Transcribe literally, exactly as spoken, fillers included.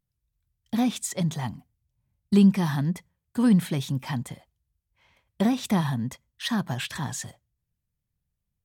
Rechts entlang. Linker Hand Grünflächenkante. Rechter Hand Schaperstraße.